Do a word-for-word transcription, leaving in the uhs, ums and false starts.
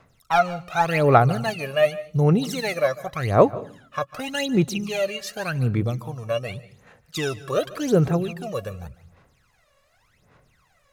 आं भारायाव लानो नागिरनाय न'नि जिरायग्रा खथायाव हाबफैनाय मिथिंगायारि सोरांनि बिबांखौ नुनानै जोबोद गोजोनथावै गोमोदोंमोन।